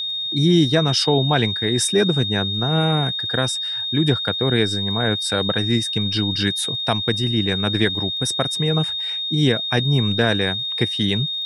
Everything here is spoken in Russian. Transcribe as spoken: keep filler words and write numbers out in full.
И я нашел маленькое исследование на как раз людях, которые занимаются бразильским джиу-джитсу. Там поделили на две группы спортсменов, и одним дали кофеин,